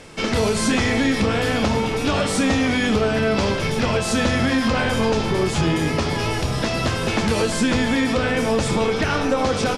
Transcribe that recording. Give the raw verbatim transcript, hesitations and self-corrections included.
Noi si vivremo, noi si vivremo, noi si vivremo così. Noi si vivremo sporcandoci